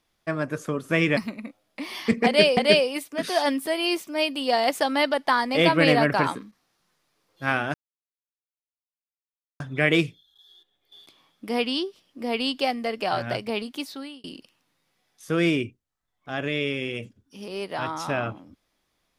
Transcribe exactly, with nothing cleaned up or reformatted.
मैं तो सोचता ही रहा। अरे अरे, इसमें तो आंसर ही इसमें ही दिया है, समय बताने का मेरा काम। हाँ, घड़ी। घड़ी? घड़ी के अंदर क्या होता है? घड़ी की सुई। सुई? अरे हे राम। अच्छा